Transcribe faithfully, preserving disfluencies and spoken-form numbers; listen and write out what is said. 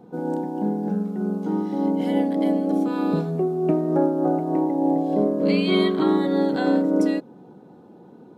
Hidden in the fall, waiting on a love to